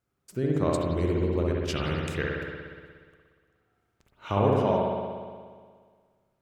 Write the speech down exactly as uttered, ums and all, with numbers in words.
This thing costume made him look like a giant carrot. Howard Hawks